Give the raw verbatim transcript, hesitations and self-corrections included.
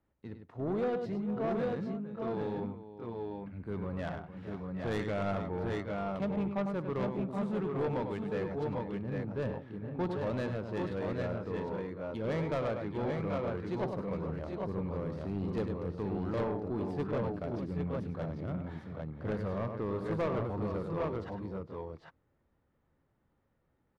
이제 보여진 거는 또 또 그 뭐냐 그 뭐냐 저희가 뭐 저희가 캠핑 컨셉으로 옥수수를 구워 먹을 때 구워 먹을 때 했는데 그 전에 사실 저희가 또 저희가 여행 가가지고 여행 가가지고 찍었었거든요. 그런 것이 이제부터 또 올라오고 있을 거니까 지금 이 순간이면 그래서 또 수박을 거기서 수박을 거기서 또